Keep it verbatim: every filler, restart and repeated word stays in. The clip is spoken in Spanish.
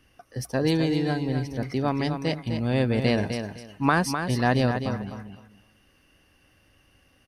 Está dividida administrativamente en nueve veredas, más el área urbana.